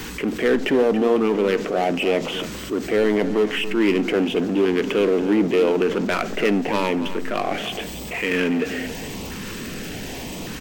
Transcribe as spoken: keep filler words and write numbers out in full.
Compared to our mill and overlay projects, repairing a brick street in terms of doing a total rebuild is about ten times the cost. And